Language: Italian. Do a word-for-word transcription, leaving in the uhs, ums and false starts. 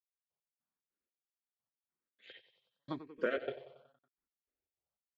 Te?